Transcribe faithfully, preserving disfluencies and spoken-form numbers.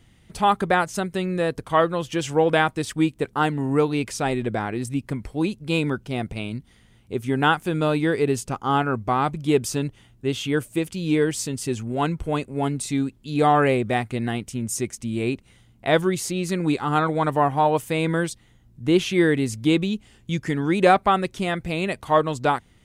talk about something that the Cardinals just rolled out this week that I'm really excited about. It is the Complete Gamer campaign. If you're not familiar, it is to honor Bob Gibson. This year, fifty years since his one point one two E R A back in nineteen sixty-eight. Every season, we honor one of our Hall of Famers. This year, it is Gibby. You can read up on the campaign at Cardinals dot com.